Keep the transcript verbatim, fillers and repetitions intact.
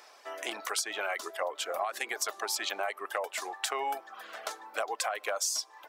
in precision agriculture. I think it's a precision agricultural tool that will take us